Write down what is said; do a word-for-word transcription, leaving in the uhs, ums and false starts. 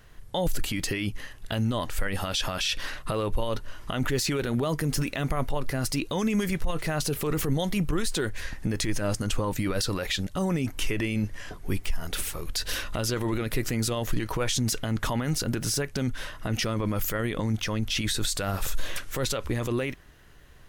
off the Q T and not very hush hush. Hello pod, I'm Chris Hewitt and welcome to the Empire Podcast, the only movie podcast that voted for Monty Brewster in the two thousand twelve U S election. Only kidding, we can't vote. As ever, we're going to kick things off with your questions and comments, and to dissect them I'm joined by my very own Joint Chiefs of Staff. First up, we have a lady